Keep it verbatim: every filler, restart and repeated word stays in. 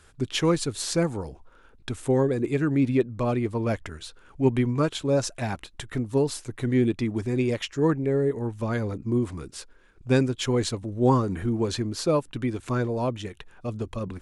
the choice of several to form an intermediate body of electors will be much less apt to convulse the community with any extraordinary or violent movements than the choice of one who was himself to be the final object of the public